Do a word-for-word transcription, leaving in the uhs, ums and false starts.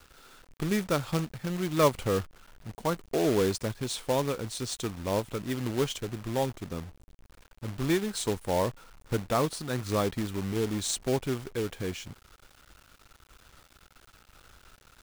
believed that Henry loved her, and quite always that his father and sister loved and even wished her to belong to them. And believing so far, her doubts and anxieties were merely sportive irritation.